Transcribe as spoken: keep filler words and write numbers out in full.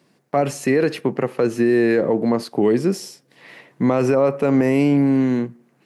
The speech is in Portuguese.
parceira, tipo, pra fazer algumas coisas, mas ela também